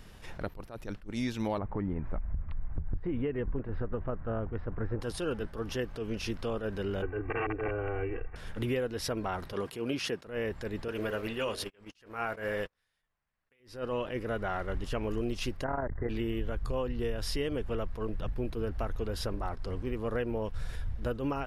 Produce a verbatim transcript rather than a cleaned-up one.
rapportati al turismo, all'accoglienza. Sì, ieri appunto è stata fatta questa presentazione del progetto vincitore del, del brand Riviera del San Bartolo, che unisce tre territori meravigliosi, Vicemare, Pesaro e Gradara. Diciamo l'unicità che li raccoglie assieme è quella appunto del Parco del San Bartolo. Quindi vorremmo da, doma-